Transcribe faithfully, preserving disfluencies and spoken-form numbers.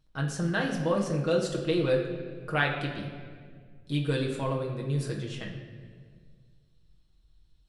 And some nice boys and girls to play with, cried Kitty, eagerly following the new suggestion.